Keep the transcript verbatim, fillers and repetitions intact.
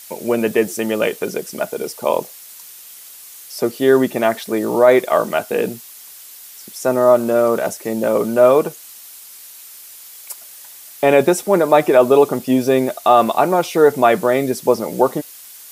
when the did simulate physics method is called. So here we can actually write our method. So center on node, sknode node. And at this point, it might get a little confusing. Um, I'm not sure if my brain just wasn't working